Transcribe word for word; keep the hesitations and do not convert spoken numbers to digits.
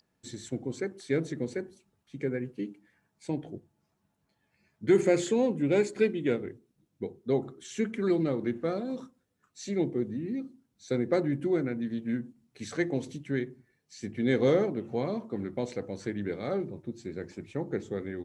C'est son concept, c'est un de ses concepts psychanalytiques centraux. De façon, du reste, très bigarrée. Bon, donc, ce que l'on a au départ, si l'on peut dire, ce n'est pas du tout un individu qui serait constitué. C'est une erreur de croire, comme le pense la pensée libérale, dans toutes ses acceptions, qu'elle soit née au